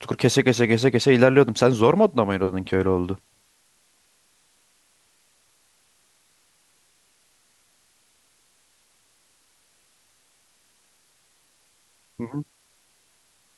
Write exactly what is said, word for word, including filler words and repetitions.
Çukur kese kese kese kese ilerliyordum. Sen zor modda mı oynadın ki öyle oldu? Hı hı.